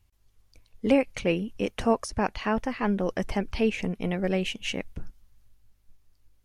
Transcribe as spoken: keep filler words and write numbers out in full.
Lyrically, it talks about how to handle a temptation in a relationship.